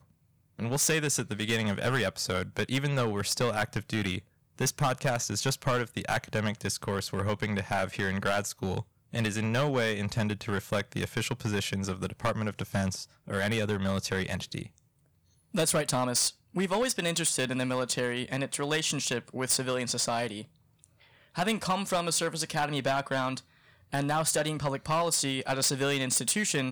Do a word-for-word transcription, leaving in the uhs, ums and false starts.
And we'll say this at the beginning of every episode, but even though we're still active duty, this podcast is just part of the academic discourse we're hoping to have here in grad school, and is in no way intended to reflect the official positions of the Department of Defense or any other military entity. That's right, Thomas. We've always been interested in the military and its relationship with civilian society. Having come from a service academy background, and now studying public policy at a civilian institution,